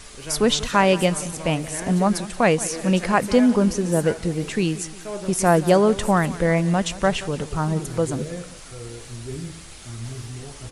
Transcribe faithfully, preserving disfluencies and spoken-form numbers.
swished high against its banks, and once or twice, when he caught dim glimpses of it through the trees, he saw a yellow torrent bearing much brushwood upon its bosom.